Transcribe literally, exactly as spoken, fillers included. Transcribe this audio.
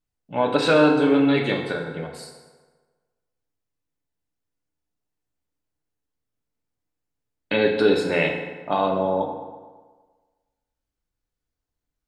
私は自分の意見を貫きます。えーっとですね、あの、